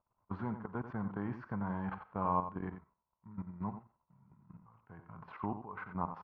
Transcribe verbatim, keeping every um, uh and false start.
Zinu, ka decembrī izskanēja tādi, nu, teikt, tādas šūpošanās